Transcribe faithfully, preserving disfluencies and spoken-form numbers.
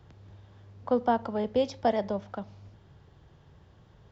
колпаковая печь порядовка